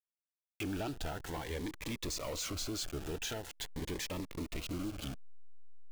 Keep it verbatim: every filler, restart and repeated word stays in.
Im Landtag war er Mitglied des Ausschusses für Wirtschaft, Mittelstand und Technologie.